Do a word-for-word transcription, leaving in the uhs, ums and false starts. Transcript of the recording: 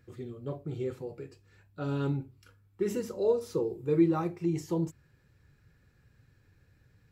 you know, knock me here for a bit. Um, this is also very likely something